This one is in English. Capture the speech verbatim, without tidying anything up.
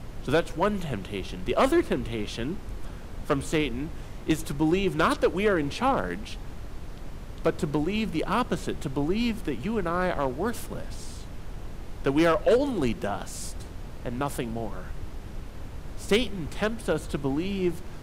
So that's one temptation. The other temptation from Satan is to believe not that we are in charge, but to believe the opposite, to believe that you and I are worthless, that we are only dust and nothing more. Satan tempts us to believe